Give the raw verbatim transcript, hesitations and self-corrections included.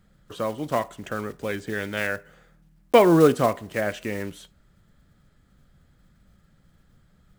ourselves. We'll talk some tournament plays here and there, but we're really talking cash games.